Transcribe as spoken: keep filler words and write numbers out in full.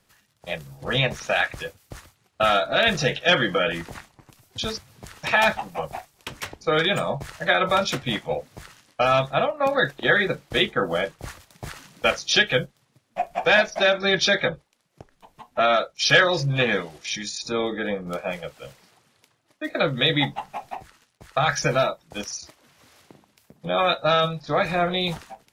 and ransacked it. Uh, I didn't take everybody, just half of them. So, you know, I got a bunch of people. Um, I don't know where Gary the Baker went. That's chicken. That's definitely a chicken. Uh, Cheryl's new. She's still getting the hang of things. Thinking of maybe boxing up this. You know what, um, do I have any